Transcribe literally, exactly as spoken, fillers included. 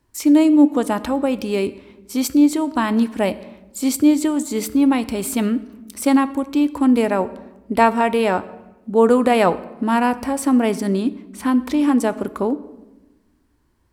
सिनै मुंख'जाथाव बायदियै जिस्निजौ बानिफ्राय जिस्निजौ जिस्नि मायथाइसिम सेनापति खन्डेराव दाभाडेआ बड़ौदायाव माराठा साम्रायजोनि सान्थ्रि हानजाफोरखौ